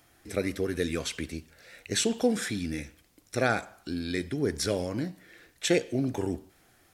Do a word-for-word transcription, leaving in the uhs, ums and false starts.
traditori degli ospiti, e sul confine tra le due zone c'è un gruppo